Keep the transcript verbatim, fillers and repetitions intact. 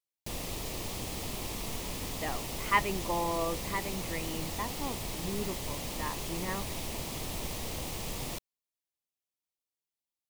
So having goals, having dreams, that's all beautiful stuff, you know?